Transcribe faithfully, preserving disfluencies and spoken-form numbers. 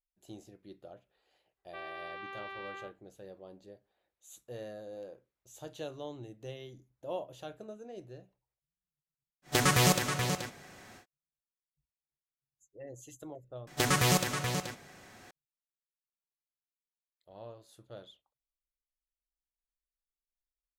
Teen Spirit var. Ee, bir tane favori şarkı mesela yabancı. S- ee, Such a Lonely Day. O şarkının adı neydi? Evet, System of Down. Aa, süper.